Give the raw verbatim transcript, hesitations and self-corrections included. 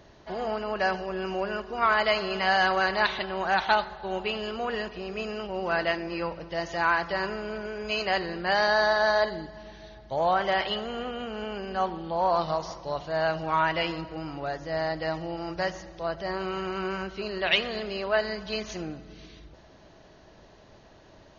يكون له الملك علينا ونحن أحق بالملك منه ولم يؤت سعة من المال قال إن الله اصطفاه عليكم وزاده بسطة في العلم والجسم